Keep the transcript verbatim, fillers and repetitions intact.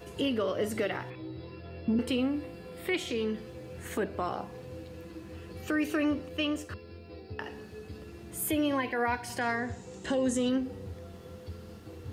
Eagle is good at hunting, fishing, football. Three th things: singing like a rock star, posing,